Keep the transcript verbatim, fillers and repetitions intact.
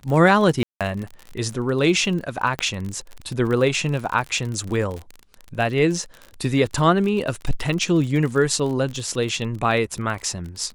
Morality, then, is the relation of actions to the relation of actions' will, that is, to the autonomy of potential universal legislation by its maxims.